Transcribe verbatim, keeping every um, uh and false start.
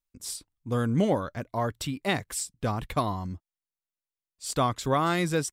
Learn more at R T X dot com. Stocks rise as